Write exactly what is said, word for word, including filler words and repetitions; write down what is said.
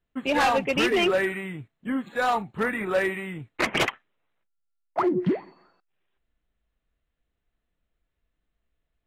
You, you have a good pretty, evening. Lady. You sound pretty, lady.